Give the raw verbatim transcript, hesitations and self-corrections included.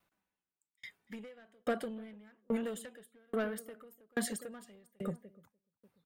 Bide bat topatu nuenean, Windowsek Explorer babesteko zeukan sistema saihesteko.